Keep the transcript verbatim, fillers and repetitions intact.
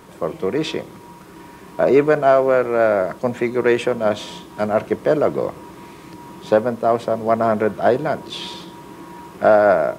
for tourism. Uh, even our uh, configuration as an archipelago, seven thousand one hundred islands. Uh,